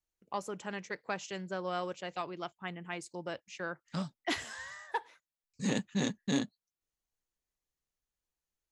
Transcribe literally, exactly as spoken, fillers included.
Also, ton of trick questions, lol, which I thought we left behind in high school, but sure.